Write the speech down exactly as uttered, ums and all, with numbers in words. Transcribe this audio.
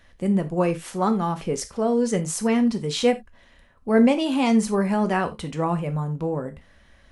Then the boy flung off his clothes and swam to the ship, where many hands were held out to draw him on board.